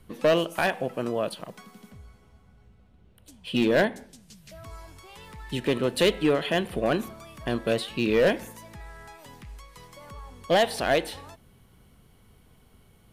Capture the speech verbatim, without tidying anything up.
Well, I open WhatsApp. Here, you can rotate your handphone and press here, left side,